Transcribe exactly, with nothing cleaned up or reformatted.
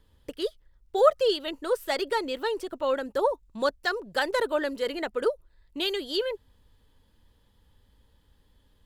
కి పూర్తి ఈవెంట్ను సరిగ్గా నిర్వహించకపోవడంతో మొత్తం గందరగోళం జరిగినప్పుడు నేను ఈవెంట్